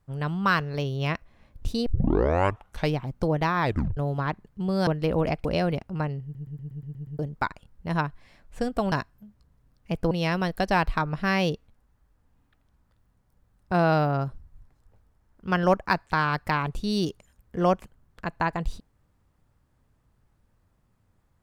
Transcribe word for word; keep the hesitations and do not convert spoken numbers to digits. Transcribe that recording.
น้ำมันอะไรเงี้ยที่ขยายตัวได้อัตโนมัติเมื่อ radioactive เนี่ยมันเกินไปนะคะซึ่งตรงน่ะไอตัวเนี้ยมันก็จะทำให้เอ่อมันลดอัตราการที่ลดอัตราการที่